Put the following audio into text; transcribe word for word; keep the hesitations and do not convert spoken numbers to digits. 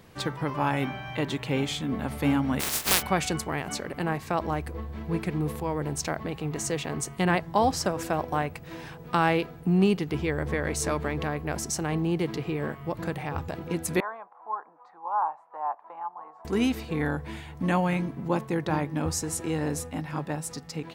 to provide education of families. My questions were answered, and I felt like we could move forward and start making decisions. And I also felt like I needed to hear a very sobering diagnosis, and I needed to hear what could happen. It's very important to us that families leave here knowing what their diagnosis is and how best to take